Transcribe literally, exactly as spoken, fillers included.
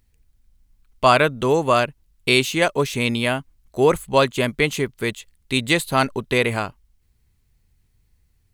ਭਾਰਤ ਦੋ ਵਾਰ Asia Oceania korfball championship ਵਿੱਚ ਤੀਜੇ ਸਥਾਨ ਉੱਤੇ ਰਿਹਾ।